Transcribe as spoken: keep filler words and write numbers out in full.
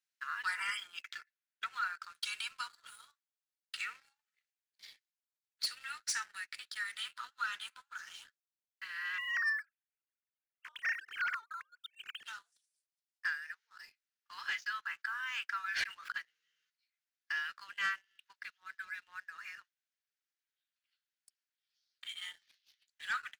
Đó, ngoài ra thì nhiệt thực đúng rồi, còn chơi ném bóng nữa. Kiểu xuống nước xong rồi cái chơi ném bóng qua ném bóng lại á. À. Đâu? Ừ đúng rồi. Ủa hồi xưa bạn có hay coi phim hoạt hình uh, Conan, Pokemon, Doraemon nữa hay không? À, đó mình